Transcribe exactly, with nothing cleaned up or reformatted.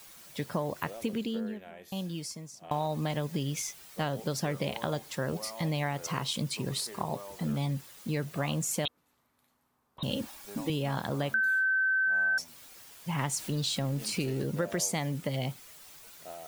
electrical activity in your nice. brain using small metal discs. That, those are the electrodes, and they are attached into your scalp, and then your brain cells the uh, electrode has been shown to represent the